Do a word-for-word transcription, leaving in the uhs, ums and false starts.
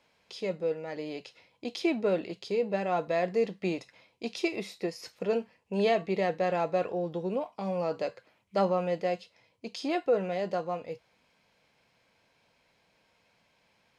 ikiyə bölməliyik. iki böl iki bərabərdir bir. iki üstü sıfırın niyə birə bərabər olduğunu anladıq. Davam edək. ikiyə bölməyə davam et.